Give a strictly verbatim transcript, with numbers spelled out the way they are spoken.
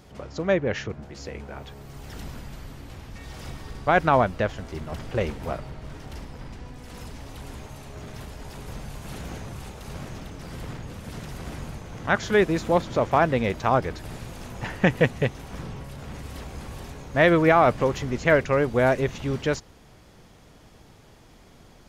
But, so maybe I shouldn't be saying that. Right now I'm definitely not playing well. Actually, these wasps are finding a target. Maybe we are approaching the territory where if you just